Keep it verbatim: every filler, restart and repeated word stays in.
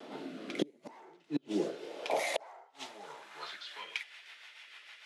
Was exposed.